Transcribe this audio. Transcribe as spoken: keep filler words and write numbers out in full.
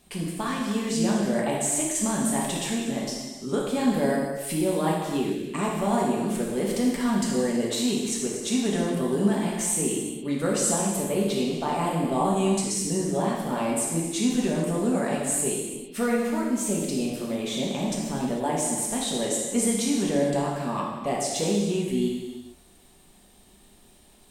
Can five years younger at six months after treatment. Look younger, feel like you. Add volume for lift and contour in the cheeks with Juvederm Voluma X C. Reverse signs of aging by adding volume to smooth laugh lines with Juvederm Volure X C. For important safety information and to find a licensed specialist, visit Juvederm dot com. That's J U V